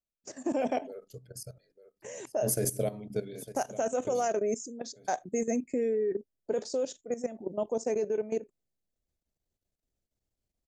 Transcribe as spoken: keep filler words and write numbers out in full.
Agora estou a pensar nisso. Não sei se terá muito a ver. Tá- Estás a Pois, falar disso, mas pois. ah, dizem que para pessoas que, por exemplo, não conseguem dormir